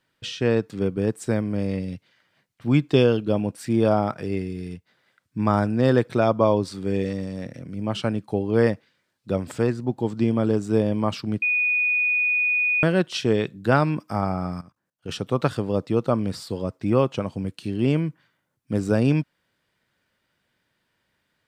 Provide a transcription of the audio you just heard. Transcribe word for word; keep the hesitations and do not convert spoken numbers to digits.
ובעצם טוויטר גם הוציאה מענה לקלאבהאוס, וממה שאני קורא, גם פייסבוק עובדים על איזה משהו. זאת אומרת שגם הרשתות החברתיות המסורתיות שאנחנו מכירים, מזהים